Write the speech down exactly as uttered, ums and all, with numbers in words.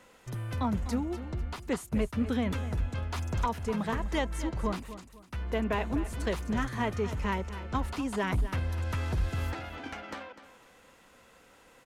Und du bist mittendrin. Auf dem Rad der Zukunft. Denn bei uns trifft Nachhaltigkeit auf Design.